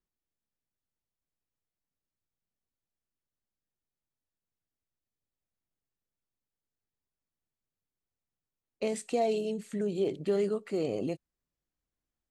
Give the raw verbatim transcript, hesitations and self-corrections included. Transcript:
Es que ahí influye, yo digo que le